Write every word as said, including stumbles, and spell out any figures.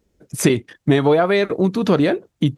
Sí, me voy a ver un tutorial y